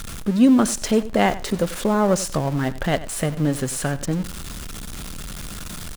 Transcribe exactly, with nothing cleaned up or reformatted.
"But you must take that to the flower stall, my pet," said Missus Sutton.